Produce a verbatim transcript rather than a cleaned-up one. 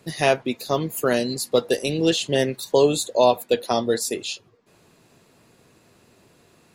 have become friends, but the Englishman closed off the conversation.